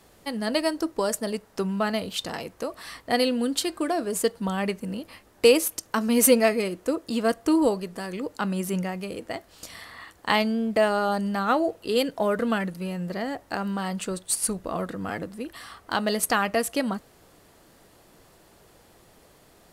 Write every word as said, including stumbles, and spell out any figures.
ನನಗಂತೂ ಪರ್ಸ್ನಲಿ ತುಂಬಾ ಇಷ್ಟ ಆಯಿತು. ನಾನಿಲ್ಲಿ ಮುಂಚೆ ಕೂಡ ವಿಸಿಟ್ ಮಾಡಿದ್ದೀನಿ. ಟೇಸ್ಟ್ ಅಮೇಝಿಂಗಾಗೇ ಇತ್ತು. ಇವತ್ತು ಹೋಗಿದ್ದಾಗಲೂ ಅಮೇಝಿಂಗಾಗೇ ಇದೆ. ಆ್ಯಂಡ್ ನಾವು ಏನು ಆರ್ಡ್ರ್ ಮಾಡಿದ್ವಿ ಅಂದರೆ ಮ್ಯಾಂಚೋ ಸೂಪ್ ಆರ್ಡ್ರ್ ಮಾಡಿದ್ವಿ. ಆಮೇಲೆ ಸ್ಟಾರ್ಟರ್ಸ್ಗೆ ಮತ್ತೆ